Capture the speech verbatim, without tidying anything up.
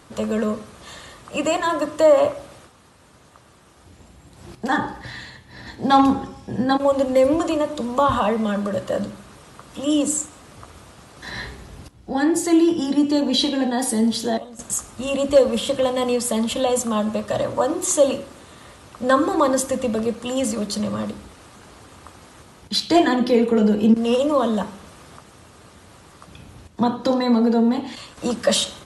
ಕಥೆಗಳು ಇದೇನಾಗುತ್ತೆ, ನಾನು ನಮ್ಮ ನಮ್ಮೊಂದು ನೆಮ್ಮದಿನ ತುಂಬ ಹಾಳು ಮಾಡಿಬಿಡುತ್ತೆ ಅದು. ಪ್ಲೀಸ್ ಒಂದ್ಸಲಿ ಈ ರೀತಿಯ ವಿಷಯಗಳನ್ನ ಸೆನ್ಷಲೈಸ್ ಈ ರೀತಿಯ ವಿಷಯಗಳನ್ನ ನೀವು ಸೆನ್ಷಲೈಸ್ ಮಾಡ್ಬೇಕಾದ್ರೆ ಒಂದ್ಸಲಿ ನಮ್ಮ ಮನಸ್ಥಿತಿ ಬಗ್ಗೆ ಪ್ಲೀಸ್ ಯೋಚನೆ ಮಾಡಿ. ಇಷ್ಟೇ ನಾನು ಕೇಳ್ಕೊಳ್ಳೋದು, ಇನ್ನೇನು ಅಲ್ಲ. ಮತ್ತೊಮ್ಮೆ ಮಗದೊಮ್ಮೆ ಈ ಕಷ್ಟ